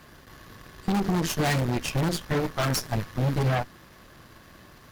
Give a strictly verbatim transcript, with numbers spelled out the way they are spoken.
English language newspapers and media